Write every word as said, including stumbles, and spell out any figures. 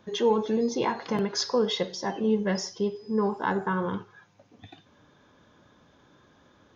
the George Lindsay Academic Scholarships at the University of North Alabama.